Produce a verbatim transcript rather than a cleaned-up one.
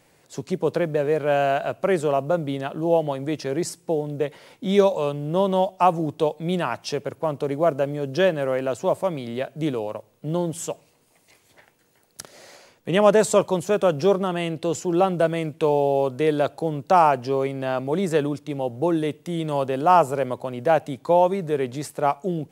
Su chi potrebbe aver preso la bambina, l'uomo invece risponde: io eh, non ho avuto minacce per quanto riguarda mio genero e la sua famiglia, di loro non so. Veniamo adesso al consueto aggiornamento sull'andamento del contagio in Molise. L'ultimo bollettino dell'A S R E M con i dati Covid registra un